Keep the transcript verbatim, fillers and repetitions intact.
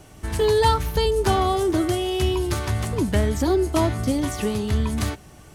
Laughing all the way, bells on bobtails ring.